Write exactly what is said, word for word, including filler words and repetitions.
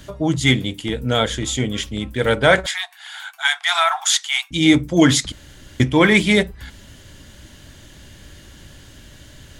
удзельнікі нашай сённяшняй перадачы, беларускія і польскія палітолагі